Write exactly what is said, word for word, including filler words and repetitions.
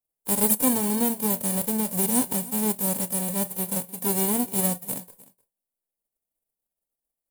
Harrezko monumentua eta latinak dira alfabeto horretan idatziz aurkitu diren idatziak.